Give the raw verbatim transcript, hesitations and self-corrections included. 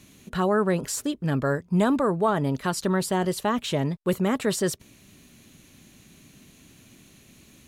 Power ranks Sleep Number number one in customer satisfaction with mattresses.